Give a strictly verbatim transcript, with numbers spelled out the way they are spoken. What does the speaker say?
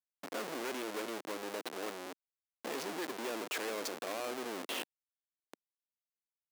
I'm ready, ready for the next morning. Is it weird to be on the trail as a dog?